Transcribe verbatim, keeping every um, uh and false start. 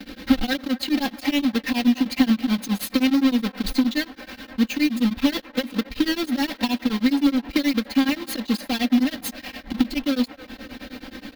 Per Article two point ten of the Coventry Town Council Standing Rules of Procedure, which reads in part, if it appears that after a reasonable period of time, such as five minutes, the particular